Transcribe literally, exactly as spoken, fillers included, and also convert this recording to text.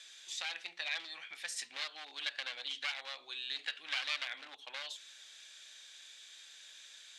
بص، عارف انت العامل يروح مفسد دماغه ويقول لك انا ماليش دعوه، واللي انت تقول لي عليه انا اعمله وخلاص.